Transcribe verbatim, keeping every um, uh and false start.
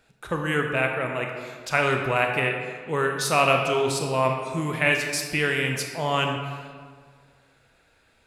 career background like Tyler Blackett or Saad Abdul Salam, who has experience on